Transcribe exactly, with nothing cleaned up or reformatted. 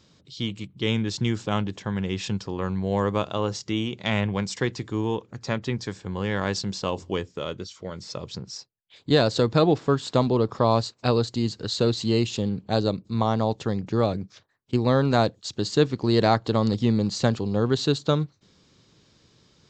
he gained this newfound determination to learn more about L S D and went straight to Google, attempting to familiarize himself with uh, this foreign substance. Yeah, so Pebble first stumbled across L S D's association as a mind-altering drug. He learned that specifically it acted on the human central nervous system.